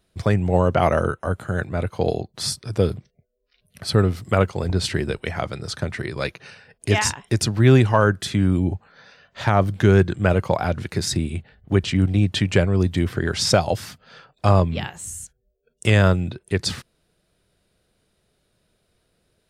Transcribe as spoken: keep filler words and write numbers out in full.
complain more about our, our current medical, the sort of medical industry that we have in this country. Like it's, yeah. it's really hard to have good medical advocacy, which you need to generally do for yourself. Um, yes. And it's